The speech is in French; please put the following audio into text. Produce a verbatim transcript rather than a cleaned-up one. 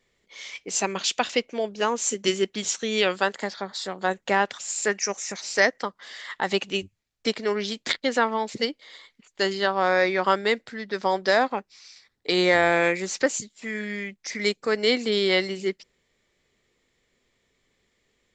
Et ça marche parfaitement bien. C'est des épiceries euh, vingt-quatre heures sur vingt-quatre, sept jours sur sept, avec des technologies très avancées. C'est-à-dire, euh, il y aura même plus de vendeurs. Et euh, je ne sais pas si tu, tu les connais, les, les épiceries.